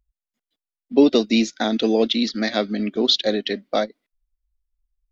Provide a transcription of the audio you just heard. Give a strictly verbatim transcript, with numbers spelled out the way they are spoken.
Both of these anthologies may have been ghost-edited by